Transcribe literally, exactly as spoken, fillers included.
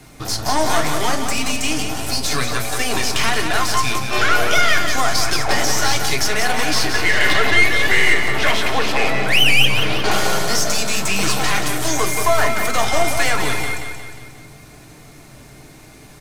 All on one D V D, featuring the famous Cat and Mouse team. Plus, the best sidekicks in animation. Yes, it needs me. Just whistle. This D V D is packed full of fun for the whole family.